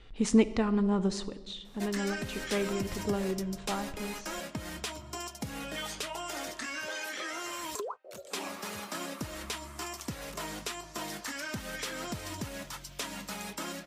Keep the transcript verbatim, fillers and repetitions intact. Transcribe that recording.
He snicked down another switch, and an electric radiator glowed in the fireplace.